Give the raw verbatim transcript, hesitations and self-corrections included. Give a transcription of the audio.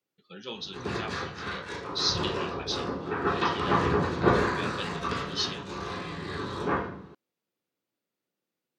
和肉质更加丰富的食品文化性代替了原本的一些。